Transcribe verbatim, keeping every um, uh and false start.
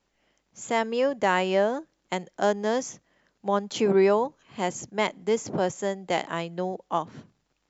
Samuel Dyer and Ernest Monteiro has met this person that I know of